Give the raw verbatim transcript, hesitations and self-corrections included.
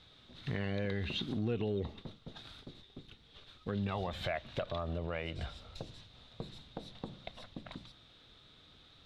There's little or no effect on the rain.